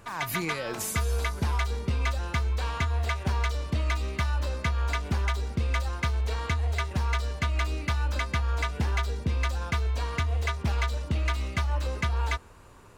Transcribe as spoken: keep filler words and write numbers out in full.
Avias.